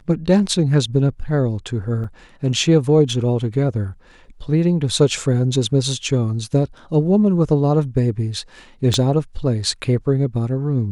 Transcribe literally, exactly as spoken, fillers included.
But dancing has been a peril to her, and she avoids it altogether, pleading to such friends as Missus Jones that a woman with a lot of babies is out of place capering about a room.